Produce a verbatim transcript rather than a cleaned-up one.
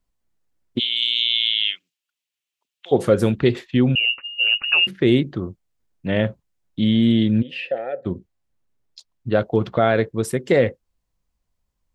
E, pô, fazer um perfil feito, né? E nichado, de acordo com a área que você quer.